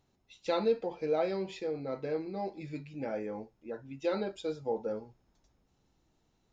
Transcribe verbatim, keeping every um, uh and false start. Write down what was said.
"Ściany pochylają się nade mną i wyginają, jak widziane przez wodę."